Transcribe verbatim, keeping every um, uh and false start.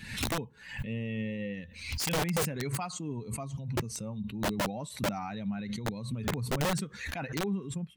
Pô, é, sendo bem sincero, eu faço, eu faço computação, tudo, eu gosto da área, uma área que eu gosto, mas, pô, você pode ver, cara, eu sou uma pessoa